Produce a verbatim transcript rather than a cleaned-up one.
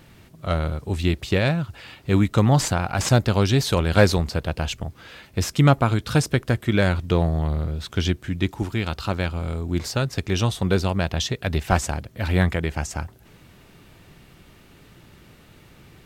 euh, aux vieilles pierres et où il commence à, à s'interroger sur les raisons de cet attachement. Et ce qui m'a paru très spectaculaire dans euh, ce que j'ai pu découvrir à travers euh, Wilson, c'est que les gens sont désormais attachés à des façades, et rien qu'à des façades.